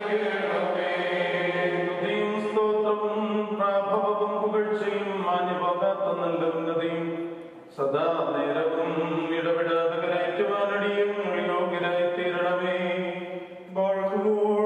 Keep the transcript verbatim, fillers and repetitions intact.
സദാ നേരവും ഇടപെടാതെ കരയറ്റുവാനടിയും യോഗ്യരായി തീരണമേ.